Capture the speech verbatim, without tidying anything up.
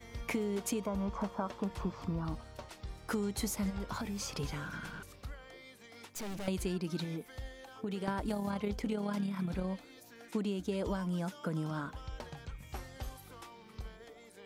그 제단을 쳐서 깨치시며 그 주산을 헐으시리라. 저희가 이제 이르기를 우리가 여호와를 두려워하니 함으로 우리에게 왕이 없거니와